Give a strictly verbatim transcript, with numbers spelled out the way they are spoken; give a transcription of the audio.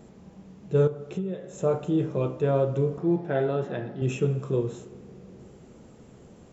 The Keong Saik Hotel Duku Place and Yishun Close